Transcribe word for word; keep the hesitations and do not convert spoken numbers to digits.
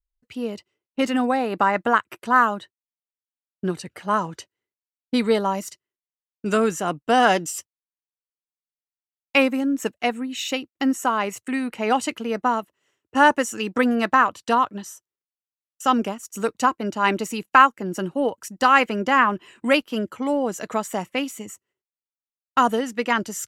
appeared, hidden away by a black cloud. Not a cloud, he realized. Those are birds. Avians of every shape and size flew chaotically above, purposely bringing about darkness. Some guests looked up in time to see falcons and hawks diving down, raking claws across their faces. Others began to